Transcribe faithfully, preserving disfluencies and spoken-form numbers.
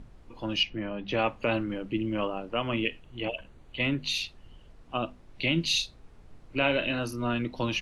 konuşmuyor, cevap vermiyor, bilmiyorlardı ama ya, ya genç a- gençler en azından hani konuş